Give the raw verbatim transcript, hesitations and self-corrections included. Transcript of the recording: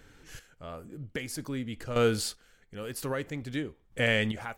uh, basically because, you know, it's the right thing to do. And you have